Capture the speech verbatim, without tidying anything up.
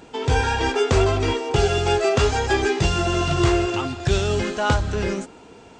Am căutat în